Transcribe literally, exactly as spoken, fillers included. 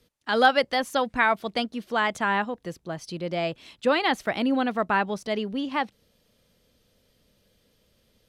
I love it. That's so powerful. Thank you, Fly Tie. I hope this blessed you today. Join us for any one of our Bible study. We have